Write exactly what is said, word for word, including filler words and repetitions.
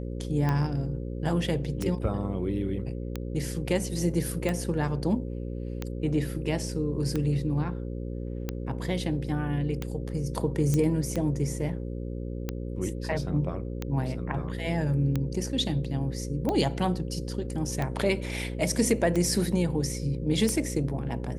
qui a euh, là où j'habitais. Les pins, oui, oui. Des fougasses, ils faisaient des fougasses au lardon et des fougasses aux, aux olives noires. Après, j'aime bien les tropé- tropéziennes aussi en dessert. Oui, ça, ça bon. me parle. Ouais. Ça me après, euh, qu'est-ce que j'aime bien aussi? Bon, il y a plein de petits trucs. Hein. C'est après, est-ce que c'est pas des souvenirs aussi? Mais je sais que c'est bon à la base.